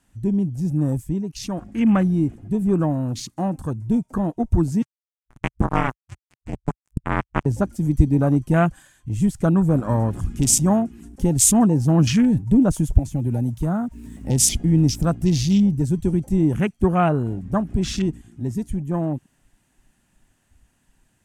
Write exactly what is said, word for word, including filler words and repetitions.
deux mille dix-neuf, élection émaillée de violence entre deux camps opposés. Les activités de l'ANICA jusqu'à nouvel ordre. Question, quels sont les enjeux de la suspension de l'ANICA? Est-ce une stratégie des autorités rectorales d'empêcher les étudiants